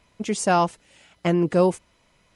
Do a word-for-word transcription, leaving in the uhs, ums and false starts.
yourself and go